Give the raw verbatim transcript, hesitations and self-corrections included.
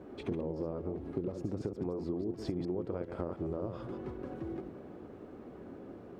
nicht genau sagen. Wir lassen das jetzt mal so, ziehen nur drei Karten nach.